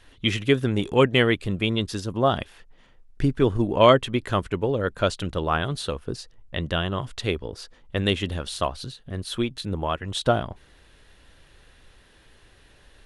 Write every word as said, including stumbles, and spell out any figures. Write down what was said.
You should give them the ordinary conveniences of life. People who are to be comfortable are accustomed to lie on sofas and dine off tables, and they should have sauces and sweets in the modern style.